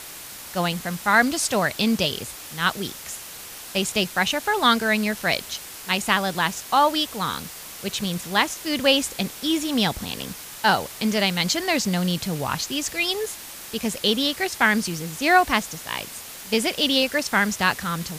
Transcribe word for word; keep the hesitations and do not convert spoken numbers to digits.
going from farm to store in days, not weeks. They stay fresher for longer in your fridge. My salad lasts all week long, which means less food waste and easy meal planning. Oh, and did I mention there's no need to wash these greens? Because eighty acres Farms uses zero pesticides. Visit eighty acres farms dot com to